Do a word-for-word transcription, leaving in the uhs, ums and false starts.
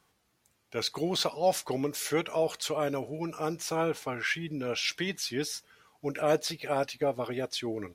Das große Aufkommen führt auch zu einer hohen Anzahl verschiedener Spezies und einzigartiger Variationen.